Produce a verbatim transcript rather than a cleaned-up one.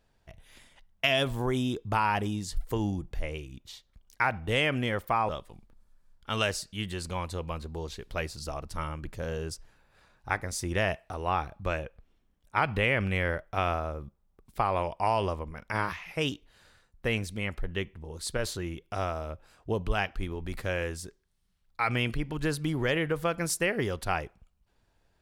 everybody's food page. I damn near follow them. Unless you're just going to a bunch of bullshit places all the time, because I can see that a lot. But I damn near uh, follow all of them. And I hate things being predictable, especially uh, with black people, because, I mean, people just be ready to fucking stereotype.